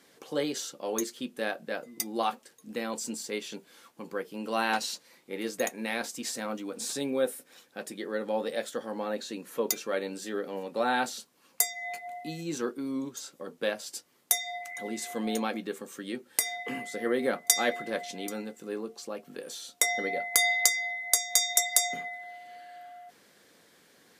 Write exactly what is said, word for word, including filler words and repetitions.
place. Always keep that, that locked down sensation when breaking glass. It is that nasty sound you wouldn't sing with, uh, to get rid of all the extra harmonics so you can focus right in zero on the glass. E's or oohs are best. At least for me, it might be different for you. So here we go. Eye protection, even if it looks like this. Here we go.